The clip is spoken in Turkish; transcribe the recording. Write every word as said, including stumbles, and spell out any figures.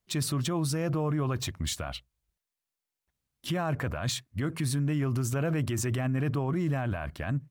cesurca uzaya doğru yola çıkmışlar. İki arkadaş, gökyüzünde yıldızlara ve gezegenlere doğru ilerlerken,